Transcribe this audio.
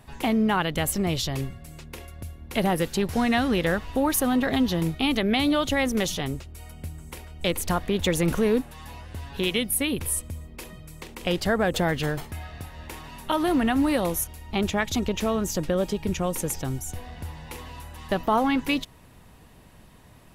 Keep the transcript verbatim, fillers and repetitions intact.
and not a destination. It has a two point oh liter four-cylinder engine and a manual transmission. Its top features include heated seats, a turbocharger, aluminum wheels, and traction control and stability control systems. The following features